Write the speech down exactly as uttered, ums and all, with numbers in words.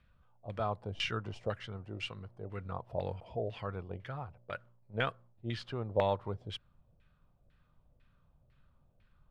about the sure destruction of Jerusalem if they would not follow wholeheartedly God. But no, he's too involved with his